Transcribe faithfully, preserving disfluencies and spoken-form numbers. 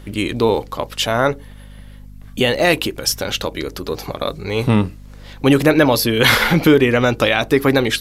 dolgok kapcsán ilyen elképesztően stabil tudott maradni. Hm. Mondjuk nem, nem az ő bőrére ment a játék, vagy nem is